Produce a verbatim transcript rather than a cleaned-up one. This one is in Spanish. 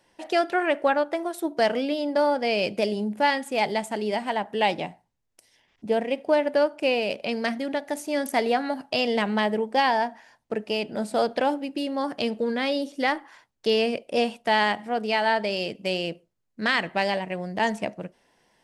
Es que otro recuerdo tengo súper lindo de, de la infancia, las salidas a la playa. Yo recuerdo que en más de una ocasión salíamos en la madrugada porque nosotros vivimos en una isla que está rodeada de, de mar, valga la redundancia,